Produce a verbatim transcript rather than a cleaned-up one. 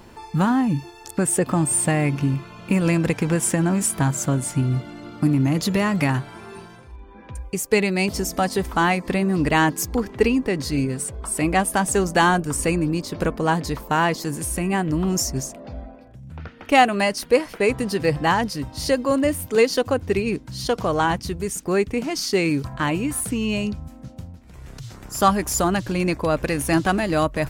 Vai, você consegue. E lembra que você não está sozinho. Unimed B H. Experimente o Spotify Premium grátis por trinta dias, sem gastar seus dados, sem limite para pular de faixas e sem anúncios. Quer um match perfeito de verdade? Chegou Nestlé Chocotrio, chocolate, biscoito e recheio. Aí sim, hein? Só Rexona Clinical apresenta a melhor performance